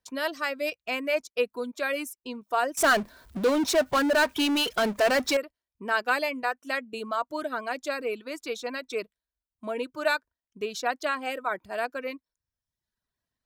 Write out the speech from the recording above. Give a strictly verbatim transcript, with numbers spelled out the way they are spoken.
national highway NH एकुणचाळीस इम्फाल सावन दोनशे पंदरा किमी अंतराचेर नागालँडांतल्या डिमापूर हांगाच्या रेल्वे स्टेशनाचेर मणिपूराक देशाच्या हेर वाठारांकडेन